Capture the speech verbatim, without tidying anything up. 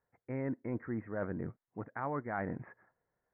and increase revenue. With our guidance,